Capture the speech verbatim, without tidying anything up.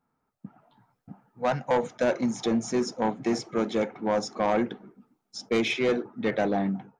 One of the instances of this project was called Spatial Dataland.